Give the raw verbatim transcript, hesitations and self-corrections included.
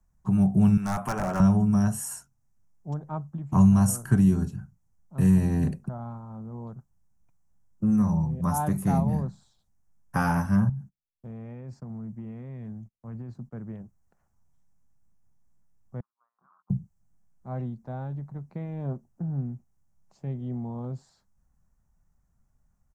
como una palabra aún más, Un aún más amplificador, criolla. Eh, amplificador, no, eh, más pequeña. altavoz. Ajá. Eso, muy bien. Oye, súper bien. Pues ahorita yo creo que seguimos